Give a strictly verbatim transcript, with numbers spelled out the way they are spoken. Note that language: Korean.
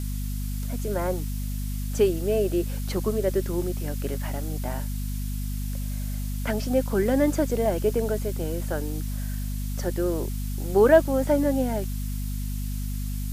하지만 제 이메일이 조금이라도 도움이 되었기를 바랍니다. 당신의 곤란한 처지를 알게 된 것에 대해선 저도 뭐라고 설명해야 할지